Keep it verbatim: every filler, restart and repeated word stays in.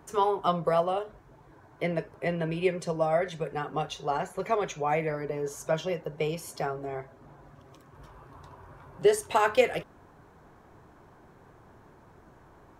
Small umbrella in the in the medium to large, but not much less. Look how much wider it is, especially at the base down there. This pocket, I